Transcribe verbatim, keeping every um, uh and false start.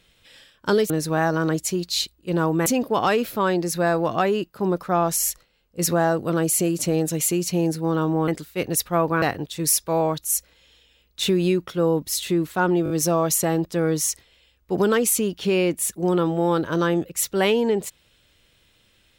And I as well, and I teach, you know, I think what I find as well, what I come across as well when I see teens, I see teens one-on-one, mental fitness program, and through sports, through youth clubs, through family resource centres. But when I see kids one-on-one and I'm explaining